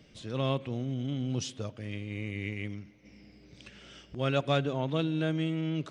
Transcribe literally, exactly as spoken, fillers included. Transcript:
صراط مستقيم ولقد أضل منكم